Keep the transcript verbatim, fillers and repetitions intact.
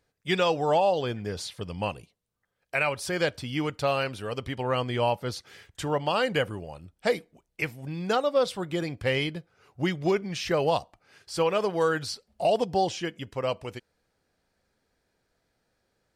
You know, we're all in this for the money. And I would say that to you at times or other people around the office to remind everyone, hey, if none of us were getting paid, we wouldn't show up. So in other words, all the bullshit you put up with